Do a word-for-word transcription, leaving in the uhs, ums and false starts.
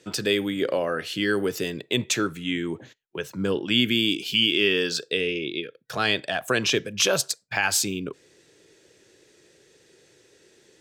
Today we are here with an interview with Milt Levy. He is a client at Friendship, just passing